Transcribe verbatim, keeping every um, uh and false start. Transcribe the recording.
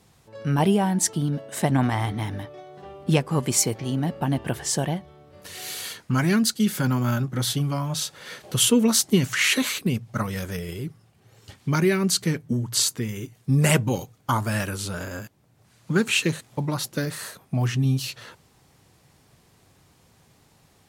Mariánským fenoménem. Jak ho vysvětlíme, pane profesore? Mariánský fenomén, prosím vás, to jsou vlastně všechny projevy mariánské úcty nebo averze ve všech oblastech možných.